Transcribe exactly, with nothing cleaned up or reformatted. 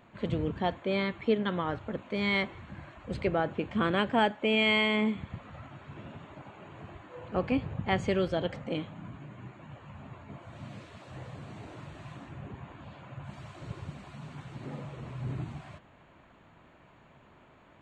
खजूर खाते हैं, फिर नमाज़ पढ़ते हैं, उसके बाद फिर खाना खाते हैं। ओके, ऐसे रोज़ा रखते हैं।